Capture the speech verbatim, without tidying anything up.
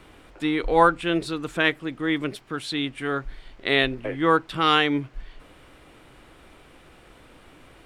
the origins of the faculty grievance procedure and your time